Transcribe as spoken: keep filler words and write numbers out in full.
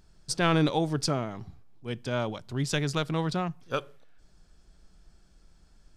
Down in overtime with uh, what three seconds left in overtime. Yep.